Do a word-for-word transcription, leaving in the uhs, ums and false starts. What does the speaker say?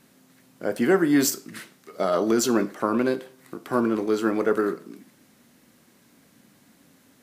Uh, if you've ever used uh, alizarin permanent, or permanent alizarin, whatever